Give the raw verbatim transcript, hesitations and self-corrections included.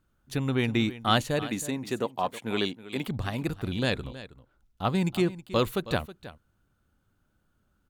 ിനു വേണ്ടി ആശാരി ഡിസൈൻ ചെയ്ത ഓപ്ഷനുകളിൽ എനിക്ക് ഭയങ്കര ത്രില്ലായിരുന്നു. അവ എനിക്ക് പെർഫെക്റ്റ് ആണ്.